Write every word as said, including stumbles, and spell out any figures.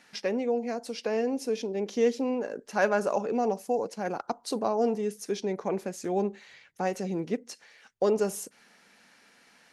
Verständigung herzustellen zwischen den Kirchen, äh, teilweise auch immer noch Vorurteile abzubauen, die es zwischen den Konfessionen weiterhin gibt. Und das